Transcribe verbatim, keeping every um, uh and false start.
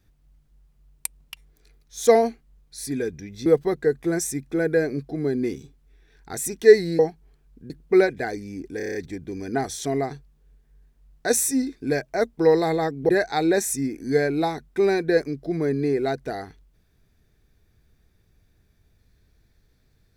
Sɔ si le du dzi ƒe keklẽ si klẽ ɖe ŋkume nɛ. Asikeyi kple ɖa ɣi le dzodome na sɔ la. Esi le ekplɔla la gbɔ ɖe ale si ɣe la klẽ ɖe ŋkume nɛ la ta.